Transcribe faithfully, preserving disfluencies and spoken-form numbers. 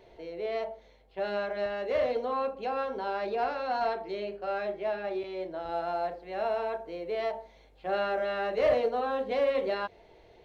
Вино пьяная для хозяина, святый вечер, вино зеля.